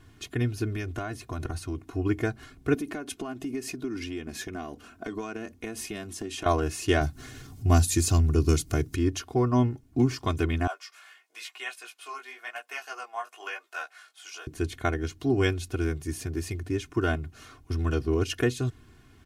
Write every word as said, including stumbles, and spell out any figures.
Descrimes ambientais e contra a saúde pública praticados pela antiga Siderurgia Nacional, agora S N Seixal S A Uma associação de moradores de Pai de Pietros, com o nome Os Contaminados, diz que estas pessoas vivem na terra da morte lenta, sujeitos a descargas poluentes trezentos e sessenta e cinco dias por ano. Os moradores queixam-se